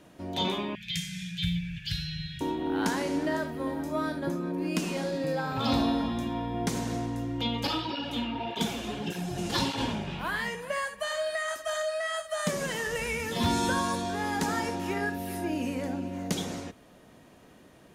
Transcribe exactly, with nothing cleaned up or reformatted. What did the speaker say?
I never wanna be alone. I never, never, never really thought that I could feel